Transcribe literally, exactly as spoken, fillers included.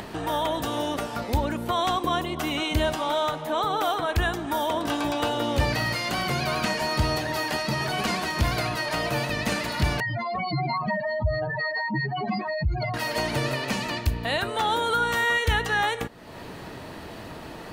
Urfa Mardin'e bakarım olur. Em